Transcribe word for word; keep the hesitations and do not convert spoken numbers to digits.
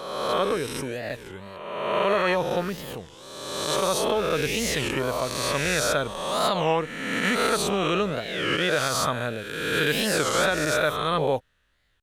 Jag har kommit ifrån. Jag var stolt att det finns en kille faktiskt som är serb, som har lyckats någorlunda i det här samhället. Det finns ett serbiskt efternamn bak.